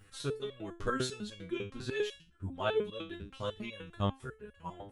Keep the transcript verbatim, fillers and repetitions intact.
Most of them were persons in good position, who might have lived in plenty and comfort at home.